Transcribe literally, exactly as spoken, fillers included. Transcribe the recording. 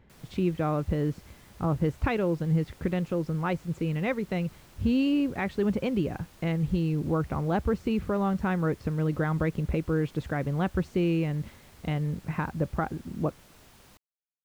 achieved all of his all of his titles and his credentials and licensing and everything, he actually went to India and he worked on leprosy for a long time, wrote some really groundbreaking papers describing leprosy and and how the pro- what